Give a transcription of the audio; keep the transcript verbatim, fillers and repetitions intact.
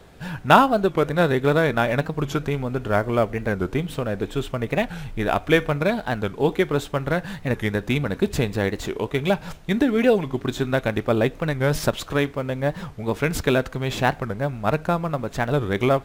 நான் வந்து பார்த்தீங்கன்னா ரெகுலராக நான் எனக்கு பிடிச்ச தீம் வந்து டிராகுலா அப்படின்ற இந்த தீம். ஸோ நான் இதை சூஸ் பண்ணிக்கிறேன், இதை அப்ளை பண்ணுறேன் அண்ட் தென் ஓகே ப்ரெஸ் பண்ணுறேன். எனக்கு இந்த தீம் எனக்கு சேஞ்ச் ஆகிடுச்சு. ஓகேங்களா, இந்த வீடியோ உங்களுக்கு பிடிச்சிருந்தா கண்டிப்பாக லைக் பண்ணுங்கள், சப்ஸ்கிரைப் பண்ணுங்கள், உங்கள் ஃப்ரெண்ட்ஸ்க்கு எல்லாத்துக்குமே ஷேர் பண்ணுங்கள். மறக்காமல் நம்ம சேனலை ரெகுலராக